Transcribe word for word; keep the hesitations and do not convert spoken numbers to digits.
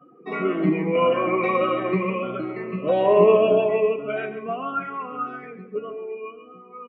the world. Open my eyes to the world.